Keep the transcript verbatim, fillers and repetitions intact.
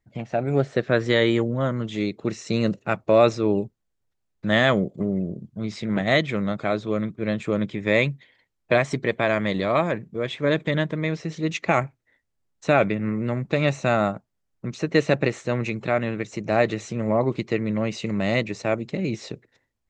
Quem sabe você fazer aí um ano de cursinho após o, né, o, o, o ensino médio, no caso, o ano, durante o ano que vem, para se preparar melhor, eu acho que vale a pena também você se dedicar, sabe? Não não tem essa. Não precisa ter essa pressão de entrar na universidade assim logo que terminou o ensino médio, sabe? Que é isso.